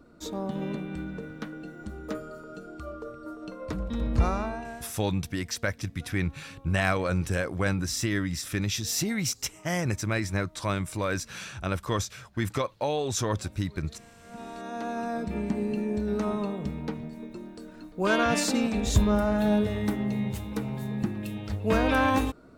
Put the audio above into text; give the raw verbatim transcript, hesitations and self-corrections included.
Fun to be expected between now and uh, when the series finishes. Series ten, it's amazing how time flies. And of course, we've got all sorts of people. I belong when I see you smiling, when I